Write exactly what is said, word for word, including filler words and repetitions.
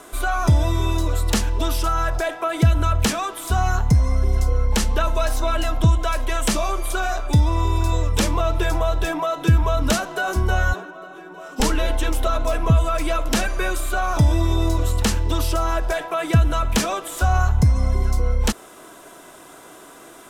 Душа опять моя напьется. Давай свалим туда, где солнце. Дыма, дыма, дыма, дыма надо нам. Улетим с тобой, малая, в небеса. Душа опять моя напьется.